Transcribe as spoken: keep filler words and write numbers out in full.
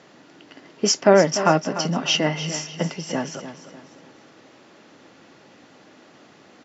His parents, however, did not share his enthusiasm.